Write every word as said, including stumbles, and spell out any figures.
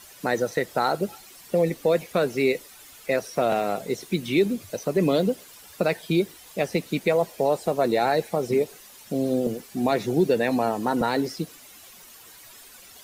mais acertada. Então, ele pode fazer essa, esse pedido, essa demanda, para que essa equipe ela possa avaliar e fazer um, uma ajuda, né, uma, uma análise